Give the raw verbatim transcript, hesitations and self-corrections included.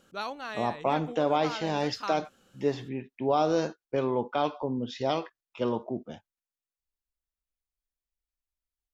La planta baixa ha estat desvirtuada pel local comercial que l'ocupa.